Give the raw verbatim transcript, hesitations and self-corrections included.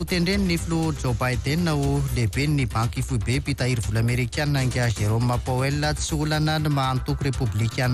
Utenden ni flu Joe Biden na u lepin ni banki fu be pitair ful American nang ya Jerome Powell at sulan na mantuk Republikan